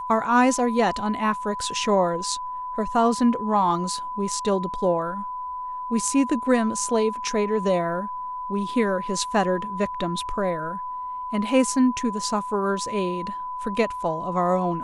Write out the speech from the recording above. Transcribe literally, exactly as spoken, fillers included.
Our eyes are yet on Afric's shores, her thousand wrongs we still deplore. We see the grim slave trader there, we hear his fettered victim's prayer, and hasten to the sufferer's aid, forgetful of our own